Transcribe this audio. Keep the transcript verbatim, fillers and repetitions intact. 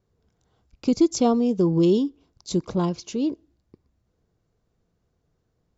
could you tell me the way to Clive Street